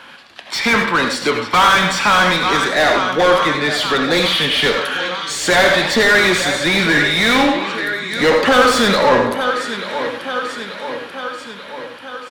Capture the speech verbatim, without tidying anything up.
Temperance, divine timing is at work in this relationship. Sagittarius is either you, your person, or